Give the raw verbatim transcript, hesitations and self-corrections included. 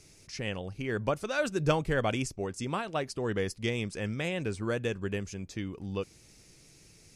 channel here. But for those that don't care about esports, you might like story-based games, and man, does Red Dead Redemption two look